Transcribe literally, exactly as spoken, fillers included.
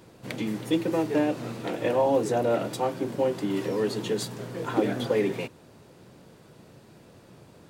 Do you think about that uh, at all? Is that a, a talking point to you, or is it just how you play the game?